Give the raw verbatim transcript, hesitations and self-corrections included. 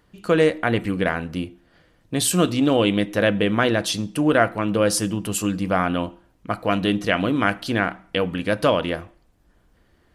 piccole alle più grandi. Nessuno di noi metterebbe mai la cintura quando è seduto sul divano, ma quando entriamo in macchina è obbligatoria.